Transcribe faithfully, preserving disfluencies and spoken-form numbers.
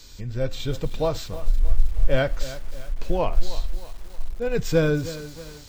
means that's just a plus sign. X plus. Then it says